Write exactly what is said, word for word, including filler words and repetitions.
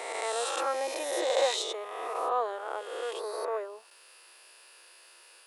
and a commenting suggestion all on soil.